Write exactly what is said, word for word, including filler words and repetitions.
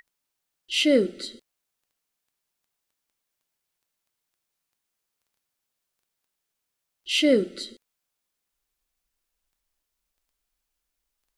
shoot, shoot,